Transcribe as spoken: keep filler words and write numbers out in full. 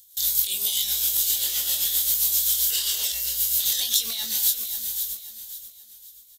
Amen. Thank you, ma'am.